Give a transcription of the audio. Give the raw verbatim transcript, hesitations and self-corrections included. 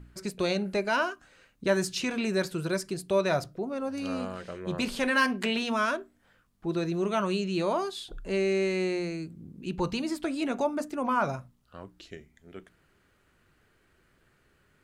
στο έντεκα για τις cheerleaders τους Redskins τότε, ας πούμε, ότι ah, υπήρχε ένα κλίμα που το δημιούργαν ο ίδιος ε, υποτίμησης των γυναικών μες στην ομάδα. Okay.